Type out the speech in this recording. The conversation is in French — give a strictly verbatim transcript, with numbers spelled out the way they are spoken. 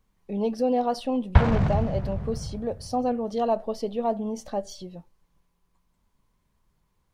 Une exonération du biométhane est donc possible sans alourdir la procédure administrative.